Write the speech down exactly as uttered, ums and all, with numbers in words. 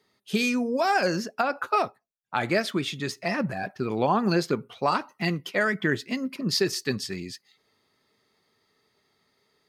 He was a cook. I guess we should just add that to the long list of plot and characters inconsistencies